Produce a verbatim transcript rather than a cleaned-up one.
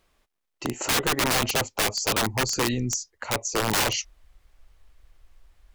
Die Völkergemeinschaft darf Saddam Husseins Katze Marsh